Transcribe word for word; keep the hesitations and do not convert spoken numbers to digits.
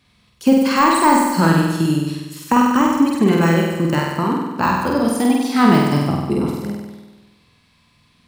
که ترس از تاریکی فقط میتونه برای کودکان و افراد با سن کم اتفاق بیفته.